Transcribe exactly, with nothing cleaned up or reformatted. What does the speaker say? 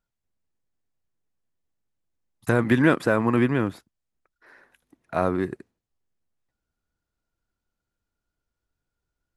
Sen bilmiyorum. Sen bunu bilmiyor musun? Abi